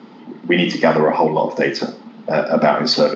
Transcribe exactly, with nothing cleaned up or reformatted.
we need to gather a whole lot of data uh, about his service.